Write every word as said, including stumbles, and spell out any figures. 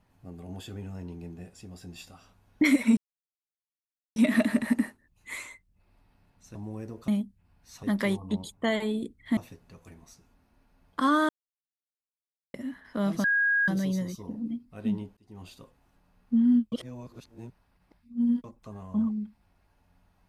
なんだろう、面白みのない人間ですいませんでした。いや、サモエドカ、はい。最なんかい行強のきたい。はい。カフェってわかります？ああ、ふわあ、ふわそうそうの犬そうそう。ですよね。うん。あれに行ってきました。うん。あれはね、うん。よかったな。うん。